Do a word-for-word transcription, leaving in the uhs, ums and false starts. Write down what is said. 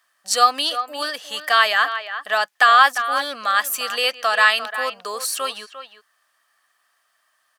जमी-उल हिकाया र ताज-उल मासिरले तराइनको दोस्रो युद्ध